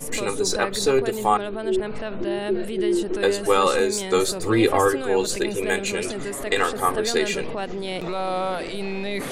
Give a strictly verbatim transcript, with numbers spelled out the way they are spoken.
of this episode to find, as well as those three articles that he mentioned in our conversation.